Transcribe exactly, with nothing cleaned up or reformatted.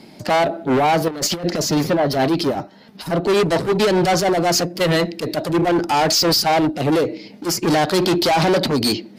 Was नसीहत का सिलसिला जारी किया। हर कोई बखूबी अंदाजा लगा सकते हैं कि तकरीबन आठ सौ साल पहले इस इलाके की क्या हालत होगी।